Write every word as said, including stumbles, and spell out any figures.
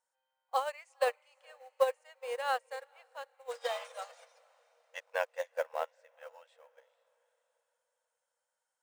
और इस लड़की के ऊपर से मेरा असर भी खत्म हो जाएगा। इतना कहकर मानसी बेहोश हो गई।